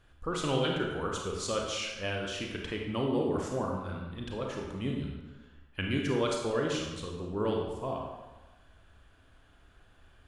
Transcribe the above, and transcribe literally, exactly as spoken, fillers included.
Personal intercourse with such as she could take no lower form than intellectual communion and mutual explorations of the world of thought.